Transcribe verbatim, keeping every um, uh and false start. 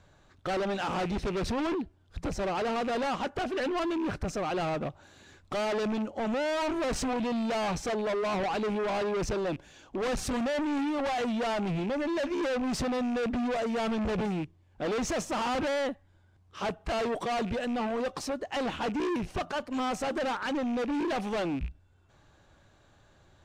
قال من أحاديث الرسول، اختصر على هذا؟ لا، حتى في العنوان لم يختصر على هذا. قال من أمور رسول الله صلى الله عليه وآله وسلم وسننه وأيامه. من الذي يروي سنن النبي وأيام النبي؟ أليس الصحابة؟ حتى يقال بأنه يقصد الحديث فقط ما صدر عن النبي لفظا.